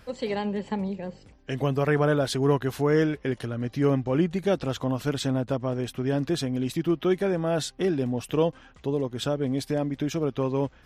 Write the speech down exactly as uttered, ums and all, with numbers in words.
Dos y grandes amigas. En cuanto a Rey Varela, aseguró que fue él el que la metió en política tras conocerse en la etapa de estudiantes en el instituto y que además él demostró todo lo que sabe en este ámbito y sobre todo